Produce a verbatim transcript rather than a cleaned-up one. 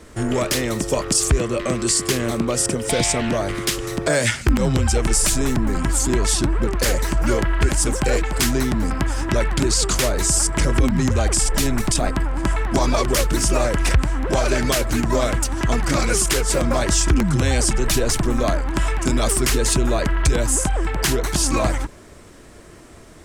Who I am, fucks fail to understand. I must confess I'm right. Eh, no one's ever seen me feel shit with eh, little bits of eh gleaming like this Christ. Cover me like skin tight. Why my rap is like, why they might be right. I'm kinda sketch, I might shoot a glance at the desperate light. Then I forget you like death grips like